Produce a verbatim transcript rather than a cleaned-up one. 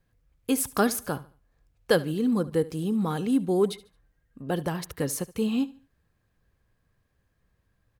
اس قرض کا طویل مدتی مالی بوجھ برداشت کر سکتے ہیں؟